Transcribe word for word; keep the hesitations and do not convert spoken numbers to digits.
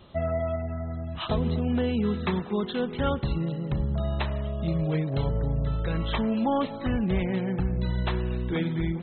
好久没有走过这条街，因为我不敢触摸思念，对绿